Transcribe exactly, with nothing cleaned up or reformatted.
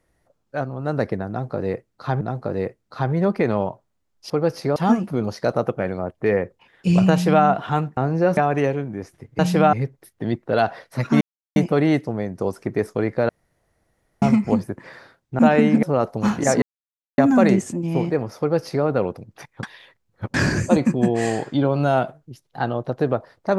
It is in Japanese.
あの、なんだっけな、なんかで、髪、なんかで、髪の毛の、これは違う、シャはい。ンプーの仕方とかいうのがあって、私はええ半、アンジャス側でやるんですって。私は、ええっつって見たら、先はい。にトリートメントをつけて、それからシャンプーをして、何回そうだと思っあ、て、いや、そややうなんでっぱり、そう、すね。でもそれは違うだろうと思って。やっぱりこう、いろんな、あの、例えば、多分